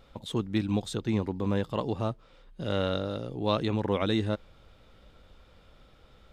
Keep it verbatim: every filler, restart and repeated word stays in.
مقصود بالمقسطين ربما يقرأها ويمر عليها